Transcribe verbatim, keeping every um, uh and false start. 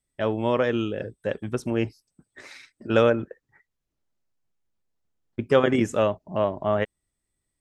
او ما وراء ال... بتاع- بيبقى اسمه ايه؟ اللي هو ال- الكواليس. اه اه اه